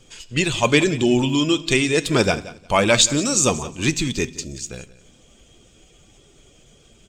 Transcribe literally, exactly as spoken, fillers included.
Bir haberin doğruluğunu teyit etmeden paylaştığınız zaman, retweet ettiğinizde